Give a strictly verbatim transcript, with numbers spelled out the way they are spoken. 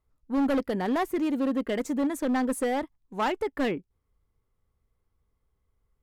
உங்களுக்கு நல்லாசிரியர் விருது கிடைச்சதுன்னு சொன்னாங்க சார். வாழ்த்துக்கள்.